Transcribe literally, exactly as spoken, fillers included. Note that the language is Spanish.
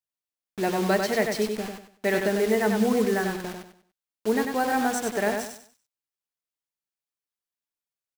La bombacha era chica, pero también era muy blanca. Una cuadra más atrás